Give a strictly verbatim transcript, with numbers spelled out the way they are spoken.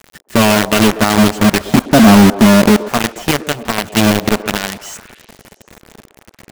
för valutan som du hittar där ute, och kvaliteten på de fria grupperna är